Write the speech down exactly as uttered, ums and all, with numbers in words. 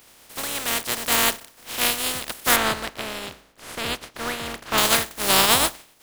Only imagine that hanging from a sage green colored wall